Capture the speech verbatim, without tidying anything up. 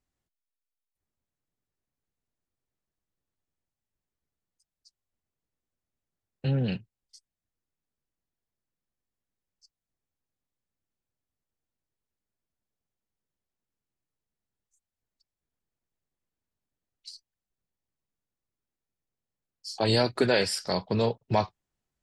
うん。早くないですか？この、ま、